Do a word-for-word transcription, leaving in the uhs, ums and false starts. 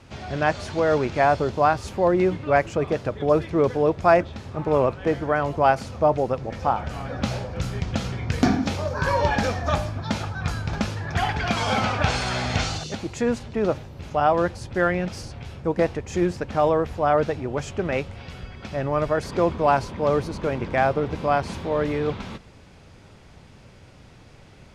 And that's where we gather glass for you. You actually get to blow through a blowpipe and blow a big round glass bubble that will pop. If you choose to do the flower experience, you'll get to choose the color of flower that you wish to make. And one of our skilled glass blowers is going to gather the glass for you.